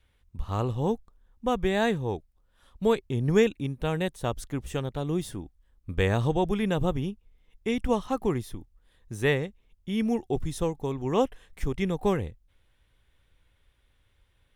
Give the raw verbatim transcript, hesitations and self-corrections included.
ভাল হওক বা বেয়াই হওক, মই এনুৱেল ইণ্টাৰনেট ছাবস্ক্ৰিপশ্যন এটা লৈছো। বেয়া হ'ব বুলি নাভাবি এইটো আশা কৰিছো যে ই মোৰ অফিচৰ কলবোৰত ক্ষতি নকৰে।